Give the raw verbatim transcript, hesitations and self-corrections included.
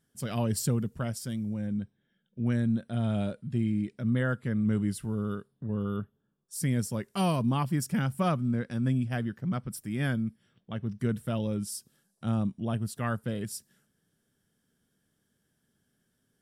It's like always so depressing when when uh, the American movies were were seen as like, oh, mafia's kind of fun, and, and then you have your comeuppance at the end, like with Goodfellas, um, like with Scarface.